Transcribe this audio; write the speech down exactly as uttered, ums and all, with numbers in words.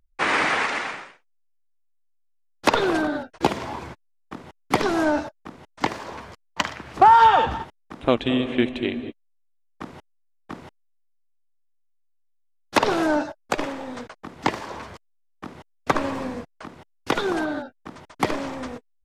County fifteen.